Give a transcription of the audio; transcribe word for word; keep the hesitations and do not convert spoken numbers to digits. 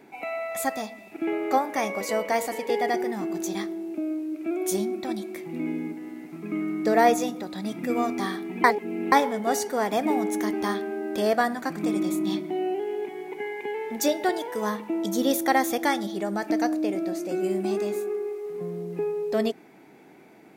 さて、今回ご紹介させていただくのはこちら、ジントニック。ドライジンとトニックウォーター、ライムもしくはレモンを使った定番のカクテルですね。ジントニックはイギリスから世界に広まったカクテルとして有名です。トニック